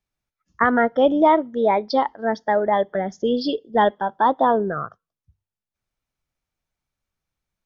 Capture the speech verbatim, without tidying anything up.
Amb aquest llarg viatge restaurà el prestigi del papat al nord.